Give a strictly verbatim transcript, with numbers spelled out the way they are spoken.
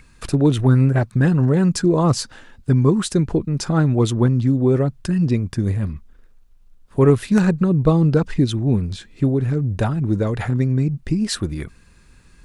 Afterwards, when that man ran to us, the most important time was when you were attending to him. For if you had not bound up his wounds, he would have died without having made peace with you.